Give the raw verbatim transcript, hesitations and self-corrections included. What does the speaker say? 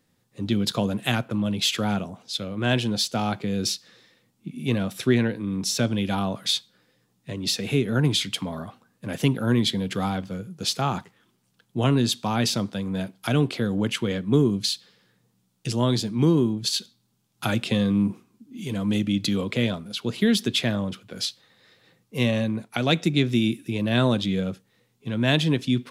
and do what's called an at-the-money straddle. So imagine the stock is, you know, three hundred seventy dollars, and you say, hey, earnings are tomorrow, and I think earnings are going to drive the, the stock. One is buy something that I don't care which way it moves. As long as it moves, I can, you know, maybe do okay on this. Well, here's the challenge with this. And I like to give the, the analogy of, you know, imagine if you